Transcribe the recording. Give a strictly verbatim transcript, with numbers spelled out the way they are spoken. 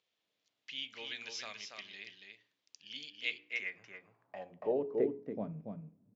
P. Govindasamy Pillai, Lee Ek Tieng, and go take one.